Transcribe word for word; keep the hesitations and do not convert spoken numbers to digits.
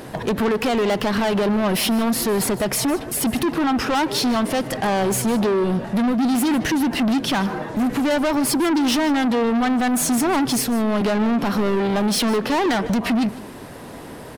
et pour lequel la CARA également finance cette action. C'est plutôt Pôle emploi qui en fait a essayé de, de mobiliser le plus de public. Vous pouvez avoir aussi bien des jeunes hein, de moins de vingt-six ans hein, qui sont également par euh, la mission locale, des publics